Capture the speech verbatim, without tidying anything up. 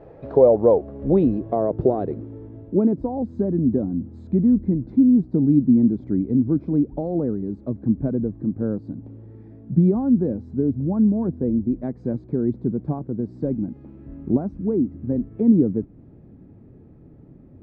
coil rope. We are applauding. When it's all said and done, Ski-Doo continues to lead the industry in virtually all areas of competitive comparison. Beyond this, there's one more thing the X S carries to the top of this segment: less weight than any of its